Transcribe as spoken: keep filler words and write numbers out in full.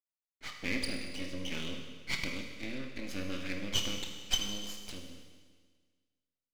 Später in diesem Jahr starb er in seiner Heimatstadt Charleston.